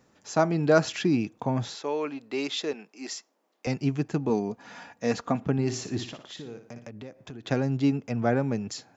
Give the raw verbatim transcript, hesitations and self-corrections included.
Some industry consolidation is inevitable as companies restructure and adapt to the challenging environments.